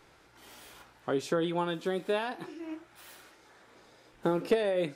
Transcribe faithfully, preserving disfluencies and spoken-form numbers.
Are you sure you want to drink that? Mm-hmm. Okay.